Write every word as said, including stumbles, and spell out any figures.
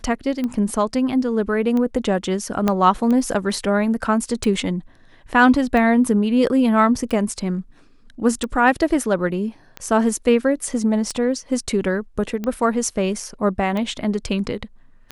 protected in consulting and deliberating with the judges on the lawfulness of restoring the Constitution, found his barons immediately in arms against him, was deprived of his liberty, saw his favourites, his ministers, his tutor, butchered before his face, or banished and detainted.